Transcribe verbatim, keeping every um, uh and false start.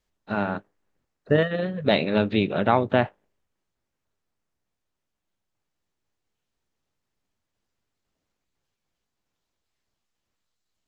À, thế bạn làm việc ở đâu ta?